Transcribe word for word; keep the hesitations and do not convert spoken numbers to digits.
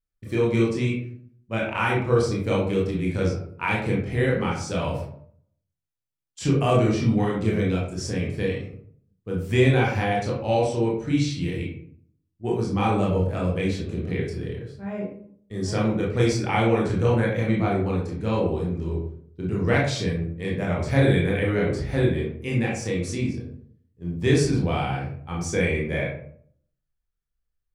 Feel guilty, but I personally felt guilty because I compared myself to others who weren't giving up the same thing. But then I had to also appreciate what was my level of elevation compared to theirs. In some of the places I wanted to go, not everybody wanted to go in the, the direction in, that I was headed in, that everybody was headed in, in that same season. And this is why I'm saying that